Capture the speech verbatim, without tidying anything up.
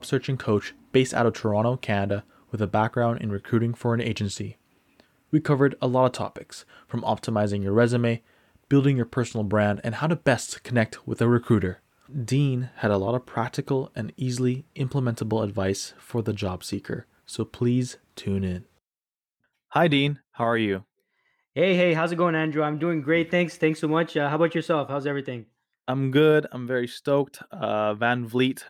searching coach based out of Toronto, Canada, with a background in recruiting for an agency. We covered a lot of topics, from optimizing your resume, building your personal brand, and how to best connect with a recruiter. Dean had a lot of practical and easily implementable advice for the job seeker, so please tune in. Hi, Dean. How are you? Hey, hey, how's it going, Andrew? I'm doing great. Thanks. Thanks so much. Uh, how about yourself? How's everything? I'm good. I'm very stoked. Uh, Van Vliet